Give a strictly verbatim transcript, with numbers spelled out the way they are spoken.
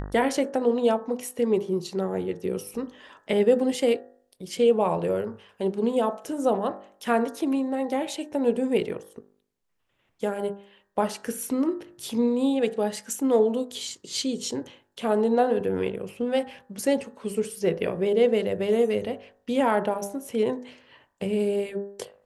Gerçekten onu yapmak istemediğin için hayır diyorsun, eee, ve bunu şey şeye bağlıyorum, hani, bunu yaptığın zaman kendi kimliğinden gerçekten ödün veriyorsun. Yani, başkasının kimliği ve başkasının olduğu kişi için kendinden ödün veriyorsun ve bu seni çok huzursuz ediyor. Vere vere, vere vere bir yerde aslında senin, eee